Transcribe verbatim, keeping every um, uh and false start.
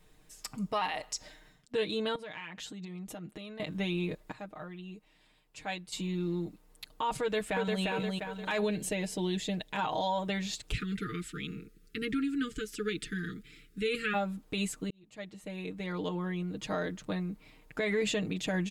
But the emails are actually doing something. They have already tried to offer their family, their family, family I wouldn't say a solution at all. They're just counter offering. And I don't even know if that's the right term. They have basically tried to say they are lowering the charge when Gregory shouldn't be charged